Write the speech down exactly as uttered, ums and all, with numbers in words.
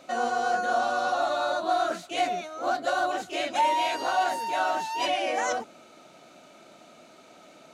Удовушки, удовушки были гостёшки.